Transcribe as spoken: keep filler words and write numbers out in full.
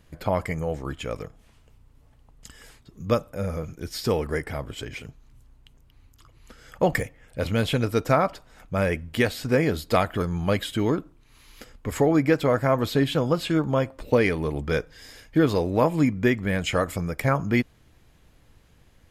talking over each other. But uh, it's still a great conversation. Okay, as mentioned at the top, my guest today is Doctor Mike Stewart. Before we get to our conversation, let's hear Mike play a little bit. Here's a lovely big band chart from the Count Basie.